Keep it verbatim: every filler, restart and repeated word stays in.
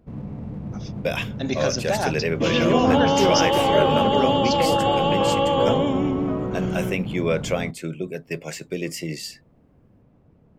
And because oh, of just that, to let everybody know, I've tried for a number of weeks to convince you to come. And I think you are trying to look at the possibilities